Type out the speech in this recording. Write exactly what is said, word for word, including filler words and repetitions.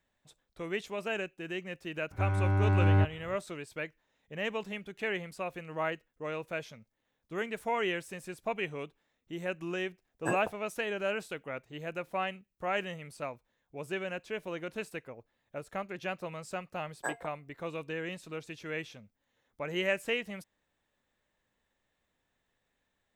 to which was added the dignity that comes of good living and universal respect, enabled him to carry himself in the right royal fashion. During the four years since his puppyhood, he had lived the life of a sated aristocrat. He had a fine pride in himself, was even a trifle egotistical, as country gentlemen sometimes become because of their insular situation. But he had saved himself